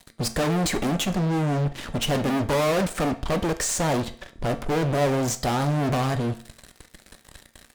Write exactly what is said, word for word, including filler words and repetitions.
was going to enter the room which had been barred from public sight by poor Bella's dying body.